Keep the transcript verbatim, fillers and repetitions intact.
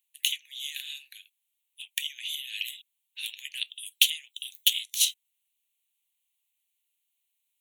tiimu y'eihanga Opiyo Hillary hamwe na Okello Oketch.